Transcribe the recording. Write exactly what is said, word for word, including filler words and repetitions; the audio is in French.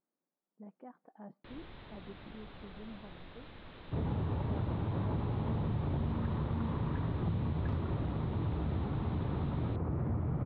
La carte A six a des pièces de généralité.